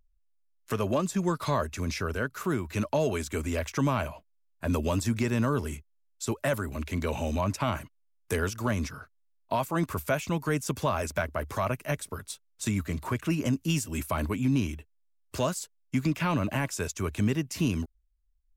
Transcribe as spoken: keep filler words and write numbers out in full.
For the ones who work hard to ensure their crew can always go the extra mile, and the ones who get in early so everyone can go home on time, there's Grainger, offering professional-grade supplies backed by product experts so you can quickly and easily find what you need. Plus, you can count on access to a committed team